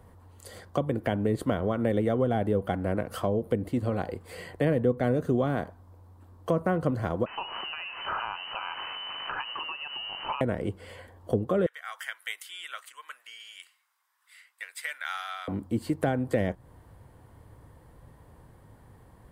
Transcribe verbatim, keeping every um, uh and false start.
ก็เป็นการเบนช์มาร์กว่าในระยะเวลาเดียวกันนั้นเขาเป็นที่เท่าไหร่ในขณะเดียวกันก็คือว่าก็ตั้งคำถามว่าแค่ไหนผมก็เลยไปเอาแคมเปญที่เราคิดว่ามันดีอย่างเช่นอิชิตันแจก